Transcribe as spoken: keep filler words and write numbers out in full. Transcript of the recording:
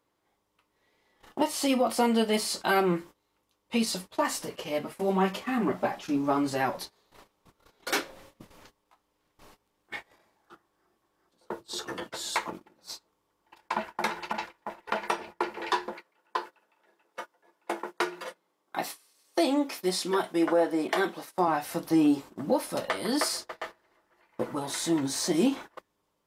Let's see what's under this um, piece of plastic here before my camera battery runs out. I think this might be where the amplifier for the woofer is, but we'll soon see.